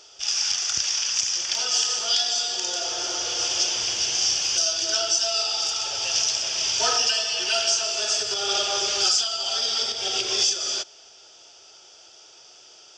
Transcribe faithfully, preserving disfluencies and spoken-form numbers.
Festival Asam Hari Competition.